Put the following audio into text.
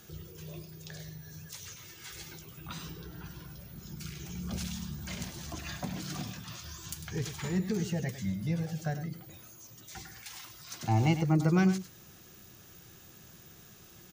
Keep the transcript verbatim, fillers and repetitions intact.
Eh, itu isi ada gigi itu tadi. Nah ini teman-teman,